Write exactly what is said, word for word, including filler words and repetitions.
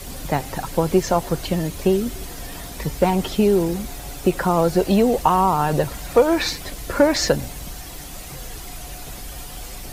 that for this opportunity to thank you, because you are the first person